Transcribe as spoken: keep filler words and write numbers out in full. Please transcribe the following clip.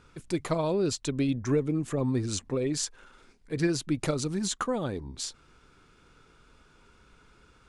If the Carl is to be driven from his place, it is because of his crimes.